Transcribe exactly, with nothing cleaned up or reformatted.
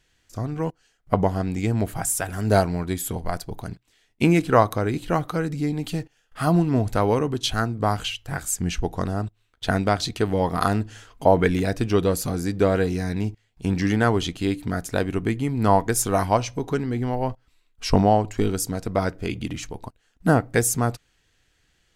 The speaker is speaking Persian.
داستان رو و با همدیگه مفصلا در موردش صحبت بکنیم. این یک راهکاره. یک راهکار دیگه اینه که همون محتوا رو به چند بخش تقسیمش بکنم، چند بخشی که واقعا قابلیت جداسازی داره. یعنی اینجوری نباشه که یک مطلبی رو بگیم ناقص رهاش بکنیم، بگیم آقا شما توی قسمت بعد پیگیریش بکن. نه، قسمت